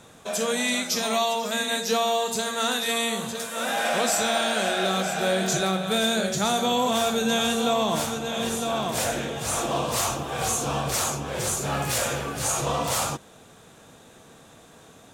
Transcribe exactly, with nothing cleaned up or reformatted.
تویی که راه نجات منی حسین لبک لبک ابا عبدالله